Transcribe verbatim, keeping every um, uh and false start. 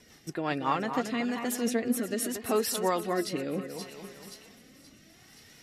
was going on at the time that this was written. So this is post-World War Two.